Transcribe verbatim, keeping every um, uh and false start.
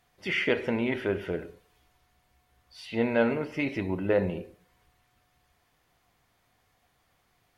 Ticcert n yifelfel, syin rnu tiyet n ulani.